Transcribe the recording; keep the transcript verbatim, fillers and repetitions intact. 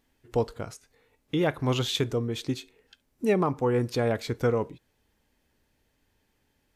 podcast. I jak możesz się domyślić, nie mam pojęcia, jak się to robi.